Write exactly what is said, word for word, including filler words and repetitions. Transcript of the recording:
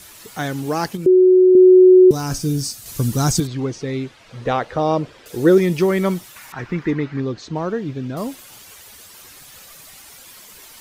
I am rocking glasses from glasses U S A dot com. Really enjoying them. I think they make me look smarter, even though